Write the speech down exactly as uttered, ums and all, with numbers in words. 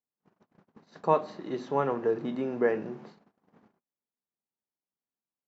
Scott's is one of the leading brands